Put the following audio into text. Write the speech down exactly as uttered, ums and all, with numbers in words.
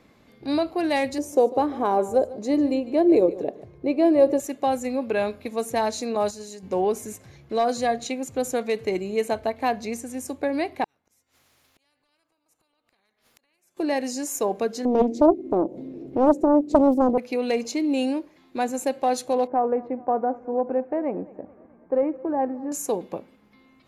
Uma colher de sopa rasa de liga neutra. Liga neutra é esse pozinho branco que você acha em lojas de doces, lojas de artigos para sorveterias, atacadistas e supermercados. E agora vamos colocar três colheres de sopa de leite em pó. Eu estou utilizando aqui o leite ninho, mas você pode colocar o leite em pó da sua preferência. três colheres de sopa.